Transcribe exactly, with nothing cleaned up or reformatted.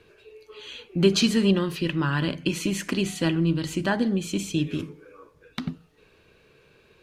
Decise di non firmare e si iscrisse all'Università del Mississippi.